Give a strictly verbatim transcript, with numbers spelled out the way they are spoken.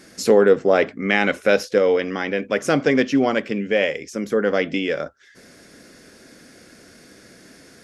sort of like manifesto in mind, and like something that you want to convey, some sort of idea.